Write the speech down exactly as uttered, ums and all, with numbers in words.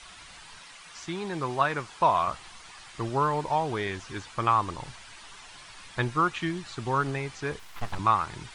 Seen in the light of thought, the world always is phenomenal, and virtue subordinates it to the mind.